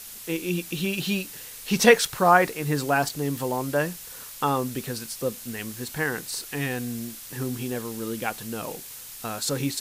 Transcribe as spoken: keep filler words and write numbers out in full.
he he he, he takes pride in his last name Valande, um, because it's the name of his parents, and whom he never really got to know. Uh, so he